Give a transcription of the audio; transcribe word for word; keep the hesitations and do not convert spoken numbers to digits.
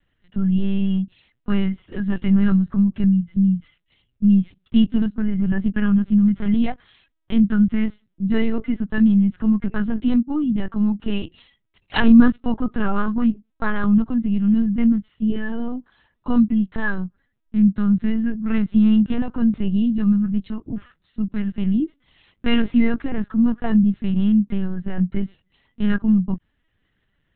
Estudié, pues, o sea, tengo, digamos, como que mis, mis, mis títulos, por decirlo así, pero aún así no me salía. Entonces, yo digo que eso también es como que pasa el tiempo y ya como que hay más poco trabajo y para uno conseguir uno es demasiado complicado. Entonces, recién que lo conseguí, yo mejor dicho, uff, súper feliz, pero sí veo que ahora es como tan diferente, o sea, antes era como un poco